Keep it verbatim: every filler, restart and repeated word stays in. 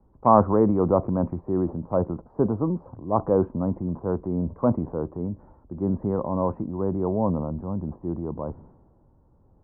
Part radio documentary series entitled Citizens, Lockout nineteen thirteen to twenty thirteen begins here on R T E Radio one, and I'm joined in studio by